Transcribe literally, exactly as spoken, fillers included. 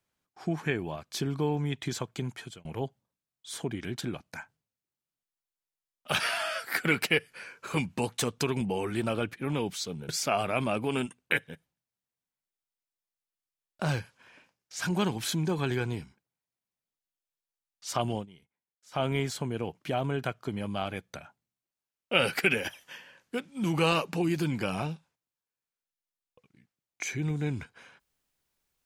후회와 즐거움이 뒤섞인 표정으로 소리를 질렀다. 아, 그렇게 흠뻑 젖도록 멀리 나갈 필요는 없었네. 사람하고는... 아, 상관없습니다, 관리관님. 사무원이 상의 소매로 뺨을 닦으며 말했다. 아, 그래. 누가 보이든가? 제 눈엔